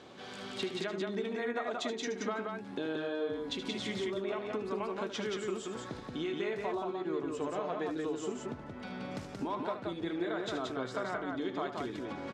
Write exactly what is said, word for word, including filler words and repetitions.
Çekeceğim bildirimleri de açın çünkü ben e, çekiliş videolarını yaptığım zaman kaçırıyorsunuz. Yedeğe falan veriyorum sonra, haberiniz olsun. Muhakkak bildirimleri açın arkadaşlar, her videoyu takip edin.